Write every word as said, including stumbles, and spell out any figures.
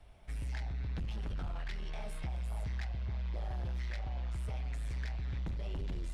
P R E S S. Love, sex, ladies,